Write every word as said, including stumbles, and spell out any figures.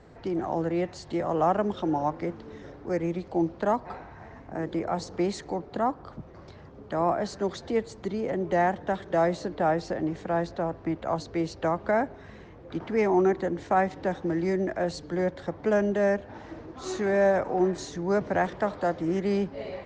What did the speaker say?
tien alreeds die alarm gemaak het oor hierdie kontrak, die asbeskontrak. Daar is nog steeds drieëndertig duisend huise in die Vrystaat met asbesdakke. Die tweehonderdvyftig miljoen is bloot geplunder. So ons hoop regtig dat hierdie